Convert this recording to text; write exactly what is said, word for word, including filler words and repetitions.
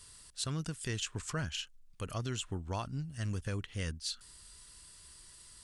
Some of the fish were fresh, but others were rotten and without heads.